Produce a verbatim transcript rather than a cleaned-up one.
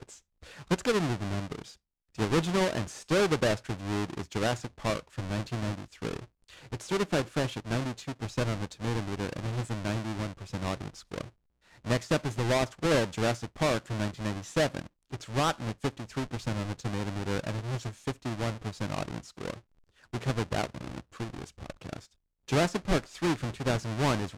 let's, let's get into the numbers. The original and still the best reviewed is Jurassic Park from nineteen ninety-three. It's certified fresh at ninety-two percent on the tomato meter, and it has a ninety-one percent audience score. Next up is The Lost World, Jurassic Park from nineteen ninety-seven. It's rotten at fifty-three percent on the tomato meter, and it has a fifty-one percent audience score. We covered that one in a previous podcast. Jurassic Park three from two thousand one is